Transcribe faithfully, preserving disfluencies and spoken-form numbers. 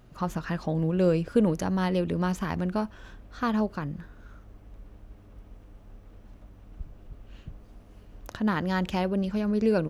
ความสำคัญของหนูเลยคือหนูจะมาเร็วหรือมาสายมันก็ค่าเท่ากันขนาดงานแคสวันนี้เขายังไม่เลือกหนู